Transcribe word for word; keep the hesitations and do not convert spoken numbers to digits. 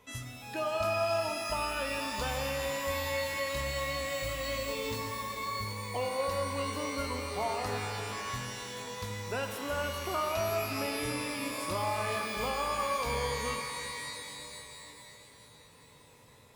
go by in vain? Or will the little part that's left of me try and love